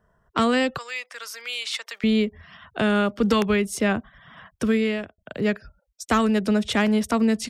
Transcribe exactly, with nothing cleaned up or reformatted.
Але коли ти розумієш, що тобі е, подобається твоє як ставлення до навчання і ставлення